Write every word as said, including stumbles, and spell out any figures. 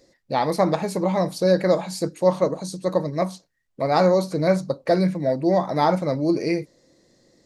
يعني مثلا بحس براحة نفسية كده، بحس بفخر، بحس بثقة في النفس، وأنا قاعد وسط ناس بتكلم في موضوع أنا عارف أنا بقول إيه.